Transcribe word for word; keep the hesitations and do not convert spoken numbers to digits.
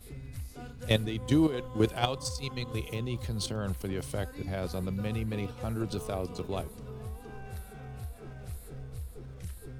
And they do it without seemingly any concern for the effect it has on the many, many hundreds of thousands of lives.